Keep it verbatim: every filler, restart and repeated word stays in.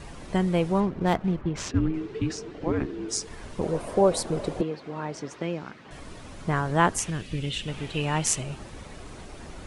Then they won't let me be silly and peace and words, but will force me to be as wise as they are. Now that's not British liberty, I say.